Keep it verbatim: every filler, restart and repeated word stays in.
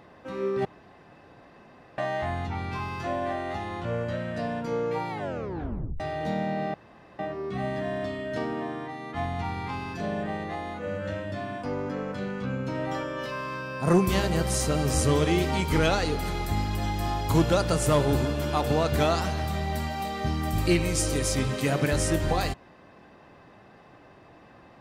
Румянятся зори, играют, куда-то зовут облака, и листья сентября сыпают